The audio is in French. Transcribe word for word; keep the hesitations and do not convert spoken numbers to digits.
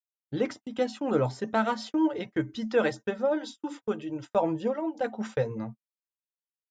L'explication de leur séparation est que Peter Espevoll souffre d'une forme violente d'acouphènes.